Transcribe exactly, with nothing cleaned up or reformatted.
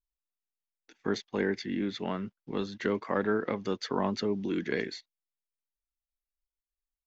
The first player to use one was Joe Carter of the Toronto Blue Jays.